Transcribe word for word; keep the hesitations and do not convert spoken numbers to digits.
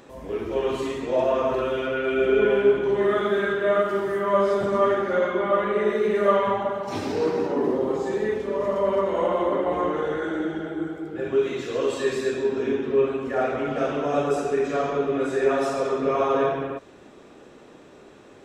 Mult folosit toată, bucură de prea cuvioasă Maică Maria, mult folositoare. Neputicios este cuvântul, chiar mintea nu poate să priceapă dumnezeiasca lucrare.